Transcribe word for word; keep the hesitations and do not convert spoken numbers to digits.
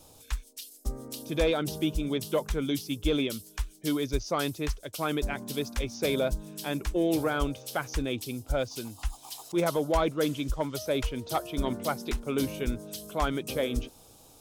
Today I'm speaking with Doctor Lucy Gilliam, who is a scientist, a climate activist, a sailor, and all-round fascinating person. We have a wide-ranging conversation touching on plastic pollution, climate change,